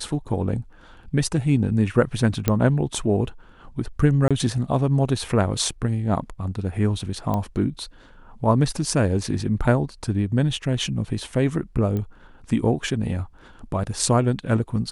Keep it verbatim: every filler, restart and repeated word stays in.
successful calling, Mister Heenan is represented on emerald sward, with primroses and other modest flowers springing up under the heels of his half-boots, while Mister Sayers is impelled to the administration of his favourite blow, the auctioneer, by the silent eloquence